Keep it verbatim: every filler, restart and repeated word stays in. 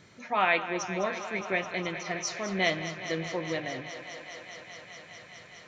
Pride was more frequent and intense for men than for women.